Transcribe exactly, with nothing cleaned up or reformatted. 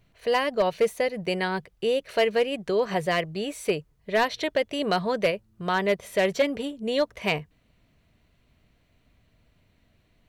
Flag officer दिनांक एक फरवरी दो हजार बीस से राष्ट्रपति महोदय मानद सर्जन भी नियुक्त हैं।